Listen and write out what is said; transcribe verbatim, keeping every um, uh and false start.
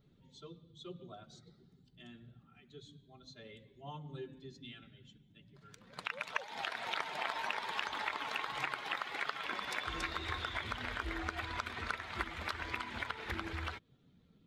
So, so blessed. And I just want to say, long live Disney Animation. Thank you very much.